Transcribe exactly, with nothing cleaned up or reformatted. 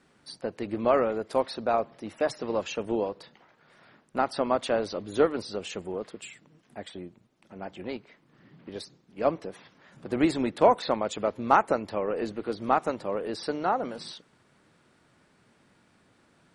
so that the Gemara that talks about the festival of Shavuot, not so much as observances of Shavuot, which actually are not unique, you just Yom Tov. But the reason we talk so much about Matan Torah is because Matan Torah is synonymous